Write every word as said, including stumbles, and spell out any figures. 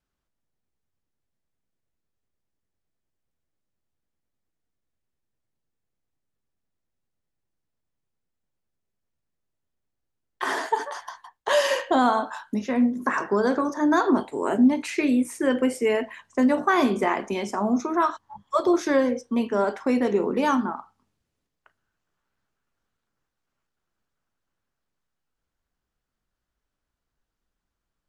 嗯，没事儿，法国的中餐那么多，那吃一次不行，咱就换一家店。小红书上好多都是那个推的流量呢。